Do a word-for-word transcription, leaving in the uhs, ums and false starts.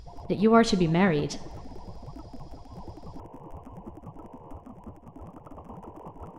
that you are to be married.